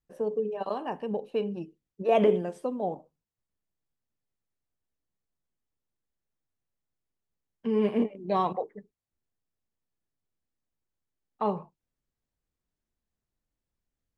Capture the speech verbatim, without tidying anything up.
Xưa tôi nhớ là cái bộ phim gì Gia đình là số một. Ừ, ừ, rồi bộ phim. Ồ,